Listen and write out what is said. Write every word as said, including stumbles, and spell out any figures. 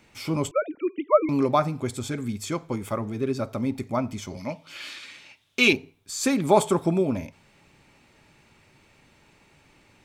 sono stati tutti inglobati in questo servizio, poi vi farò vedere esattamente quanti sono, e se il vostro comune